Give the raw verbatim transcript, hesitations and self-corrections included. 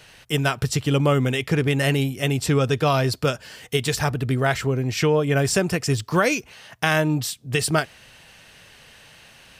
in that particular moment. It could have been any any two other guys, but it just happened to be Rashford and Shaw. You know, Semtex is great, and this match